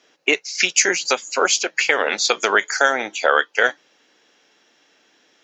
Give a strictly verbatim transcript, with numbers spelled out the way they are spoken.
It features the first appearance of the recurring character